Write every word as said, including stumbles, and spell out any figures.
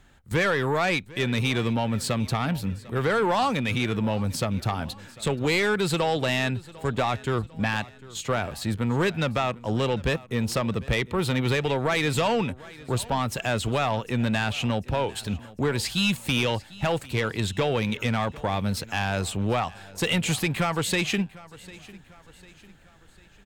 very right in the heat of the moment sometimes, and we're very wrong in the heat of the moment sometimes. So where does it all land for Doctor Matt Strauss? He's been written about a little bit in some of the papers, and he was able to write his own response as well in the National Post. And where does he feel healthcare is going in our province as well? It's an interesting conversation.